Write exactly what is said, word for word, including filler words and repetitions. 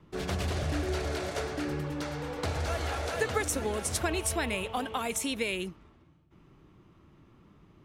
The Brit Awards twenty twenty on I T V.